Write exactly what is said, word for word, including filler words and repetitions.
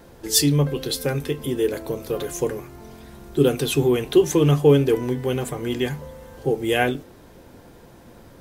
del cisma protestante y de la Contrarreforma. Durante su juventud fue una joven de muy buena familia, jovial,